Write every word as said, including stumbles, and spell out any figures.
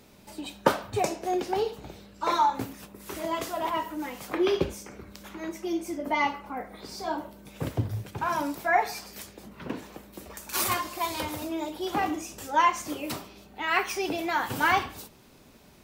You strengthens me. Um, so that's what I have for my cleats. Let's get into the bag part. So, um, first, I have kind of, I mean, like he had this last year, and I actually did not. My